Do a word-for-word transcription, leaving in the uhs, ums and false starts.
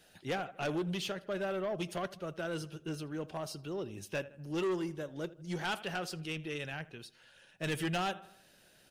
Yeah, I wouldn't be shocked by that at all. We talked about that as a, as a real possibility. Is that literally that let, you have to have some game day inactives, and if you're not